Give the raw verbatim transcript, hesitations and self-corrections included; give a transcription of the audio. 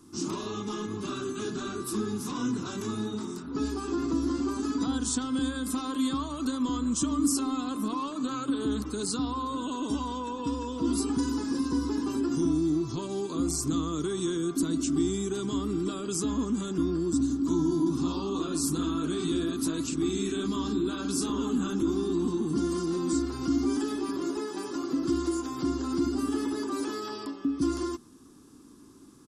شامم غرق در طوفان هنوز، هر شمه فریادمان چون سروها در اهتزاز، کوها از نعره تکبیرمان لرزان هنوز، کوها از نعره تکبیرمان لرزان هنوز.